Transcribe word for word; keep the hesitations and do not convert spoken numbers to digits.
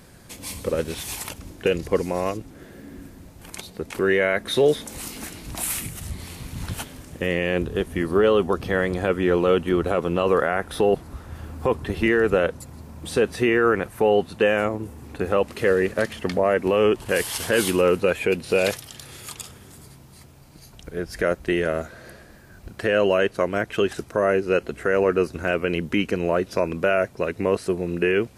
but I just didn't put them on. It's the three axles. And if you really were carrying a heavier load, you would have another axle hooked to here that sits here and it folds down to help carry extra wide load, extra heavy loads, I should say. It's got the, uh, the tail lights. I'm actually surprised that the trailer doesn't have any beacon lights on the back like most of them do.